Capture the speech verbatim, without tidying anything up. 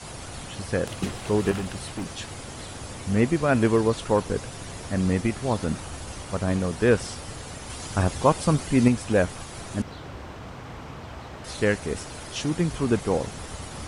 she said, goaded into speech. Maybe my liver was torpid, and maybe it wasn't, but I know this. I have got some feelings left, and staircase, shooting through the door.